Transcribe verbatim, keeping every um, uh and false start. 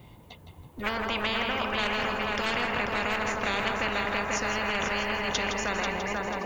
Non di meno, la loro vittoria preparò la strada per la creazione del Regno di Gerusalemme.